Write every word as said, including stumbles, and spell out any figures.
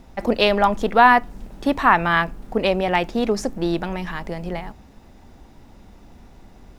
แต่คุณเอมลองคิดว่าที่ผ่านมาคุณเอมมีอะไรที่รู้สึกดีบ้างไหมคะเดือนที่แล้ว